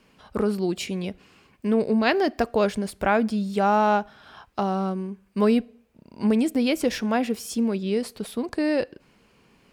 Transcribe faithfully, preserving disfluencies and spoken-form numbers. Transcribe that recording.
розлучені. Ну, у мене також, насправді, я, е, мої, мені здається, що майже всі мої стосунки